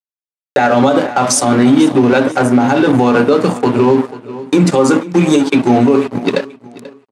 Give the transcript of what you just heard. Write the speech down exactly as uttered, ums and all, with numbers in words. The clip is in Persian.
درآمد افسانه‌ای دولت از محل واردات خودرو، این تازه پولیه که گمرک میگیره.